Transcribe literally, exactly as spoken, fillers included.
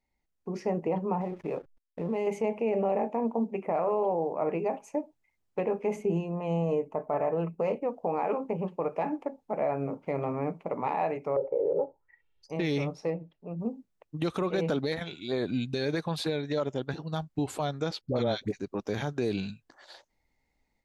tú sentías más el frío. Él me decía que no era tan complicado abrigarse, pero que sí me tapara el cuello con algo que es importante para no- que no me enfermara y todo aquello, ¿no? Sí, Entonces, ujú, yo creo que tal eh, vez le- le debes de considerar llevar tal vez unas bufandas para que te protejas del,